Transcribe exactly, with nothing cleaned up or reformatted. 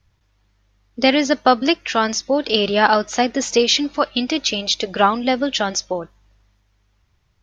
There is a public transport area outside the station for interchange to ground level transport.